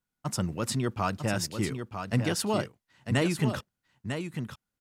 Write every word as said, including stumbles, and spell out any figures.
on what's in your podcast queue. And guess what? And now you can now you can